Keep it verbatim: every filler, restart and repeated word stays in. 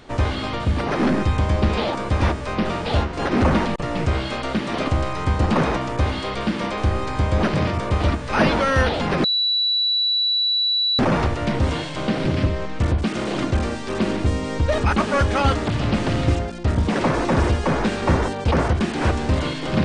Uppercut!